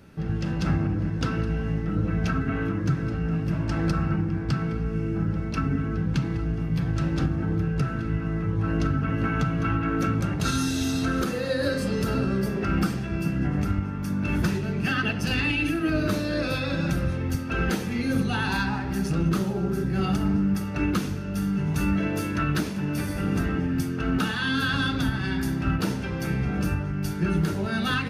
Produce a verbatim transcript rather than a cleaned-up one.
It's going like